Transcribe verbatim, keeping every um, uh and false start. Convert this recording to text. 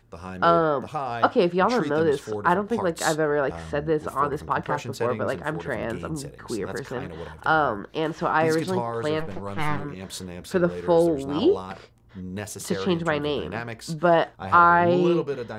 behind um, the high. Okay, if y'all don't know this, I don't think parts. like I've ever like um, said this on this podcast before, but like I'm trans, I'm a queer so person. Kind of um, and so I These originally planned amps and amps for the full week to change my name, dynamics. but I, I a little bit of